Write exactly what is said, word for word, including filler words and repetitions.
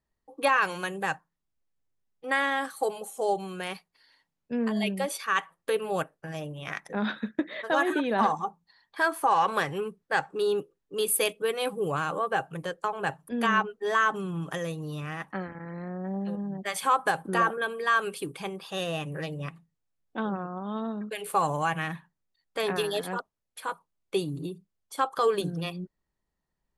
ทุกอย่างมันแบบหน้าคมคมไหมอือะไรก็มชัดไปหมดอะไรเงี้ยอ๋อ แล้ว ถ้าก็ถ้าฝอไม่ดีล่ะถ้าฝอเหมือนแบบมีมีเซตไว้ในหัวว่าแบบมันจะต้องแบบอืมกล้ามล่ำอะไรเงี้ยอ่าเออแต่ชอบแบบกล้ามแล้วล่ำๆผิวแทนๆอะไรเงี้ยอ๋ออืมเป็นฝออะนะแต่จอ่ริงๆแล้วชอบาชอบตีชอบเกาหลีอืไงม